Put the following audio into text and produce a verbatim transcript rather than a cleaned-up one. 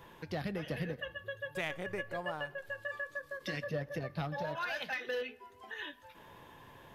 แจกให้เด็กแจกให้เด็กแจกให้เด็กก็มาแจกแจกแจกทำแจกแจกเลย